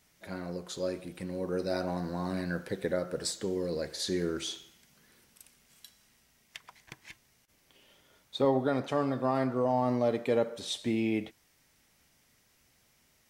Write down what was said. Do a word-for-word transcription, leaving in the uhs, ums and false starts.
Kind of looks like you can order that online or pick it up at a store like Sears. So we're going to turn the grinder on, let it get up to speed.